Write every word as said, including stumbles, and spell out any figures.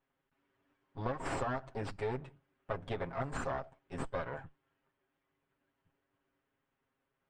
Less sought is good, but given unsought is better.